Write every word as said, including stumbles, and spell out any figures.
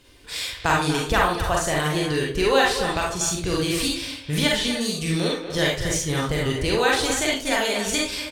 Parmi les quarante-trois salariés de T O H qui ont participé au défi, Virginie Dumont, directrice clientèle de T O H, est celle qui a réalisé